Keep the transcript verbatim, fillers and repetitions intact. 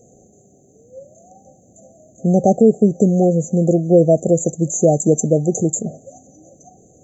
На какой хуй ты можешь на другой вопрос отвечать? Я тебя выключу.